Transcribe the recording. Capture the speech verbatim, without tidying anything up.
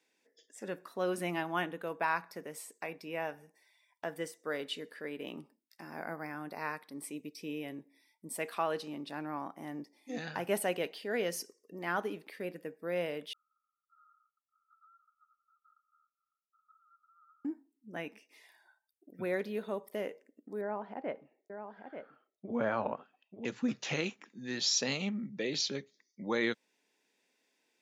sort of closing, I wanted to go back to this idea of, of this bridge you're creating uh, around ACT and C B T and, and psychology in general. And yeah. I guess I get curious, now that you've created the bridge, like, where do you hope that we're all headed? We're all headed. Well, if we take this same basic way of